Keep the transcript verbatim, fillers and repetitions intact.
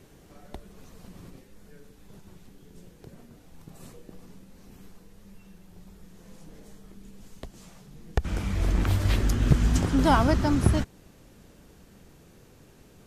Да, в этом